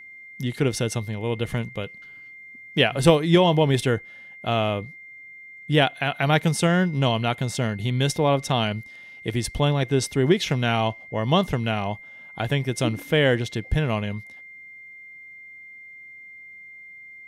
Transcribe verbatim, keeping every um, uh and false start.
you could have said something a little different, but yeah. So Johan Bouwmeester, uh, yeah, a- am I concerned? No, I'm not concerned. He missed a lot of time. If he's playing like this three weeks from now or a month from now, I think it's unfair just to pin it on him.